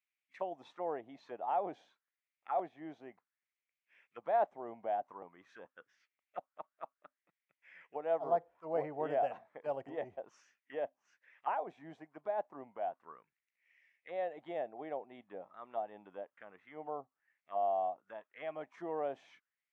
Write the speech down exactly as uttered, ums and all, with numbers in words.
told the story. He said, I was, I was using the bathroom bathroom, he says. Whatever. I like the way he worded yeah. that delicately. Yes, yes. I was using the bathroom bathroom. And again, we don't need to, I'm not into that kind of humor, uh, that amateurish